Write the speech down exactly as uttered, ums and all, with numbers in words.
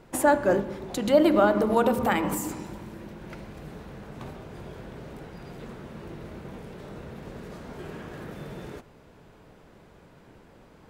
circle to deliver the vote of thanks.